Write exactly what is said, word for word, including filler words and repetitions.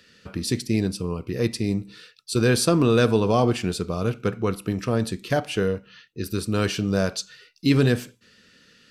might be sixteen and someone might be eighteen. So there's some level of arbitrariness about it, but what it's been trying to capture is this notion that even if